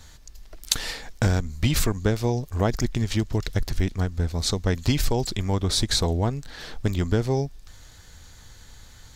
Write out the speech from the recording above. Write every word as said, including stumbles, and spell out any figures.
Uh, B for bevel, right click in the viewport, activate my bevel. So by default in Modo six oh one, when you bevel,